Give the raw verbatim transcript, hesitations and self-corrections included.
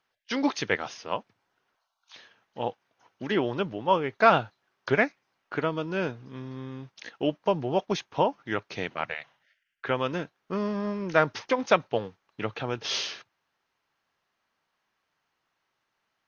중국집에 갔어. 어, 우리 오늘 뭐 먹을까? 그래? 그러면은, 음, 오빠 뭐 먹고 싶어? 이렇게 말해. 그러면은, 음, 난 북경짬뽕. 이렇게 하면,